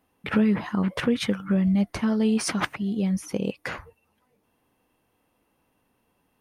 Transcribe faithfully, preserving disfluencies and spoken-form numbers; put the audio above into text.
Drew had three children: Natalie, Sophie, and Zach.